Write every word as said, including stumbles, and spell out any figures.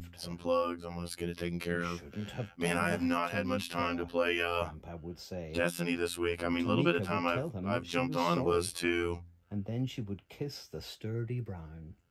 some plugs. I'm gonna get it taken care of. Man, I have not had much time to play uh Destiny this week. I mean, a little bit of time I've I've jumped on was to. And then she would kiss the sturdy brown.